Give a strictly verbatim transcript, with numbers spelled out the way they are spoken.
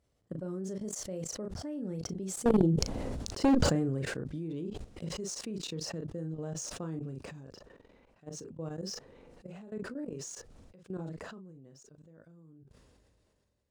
The bones of his face were plainly to be seen, too plainly for beauty, if his features had been less finely cut. As it was, they had a grace, if not a comeliness, of their own.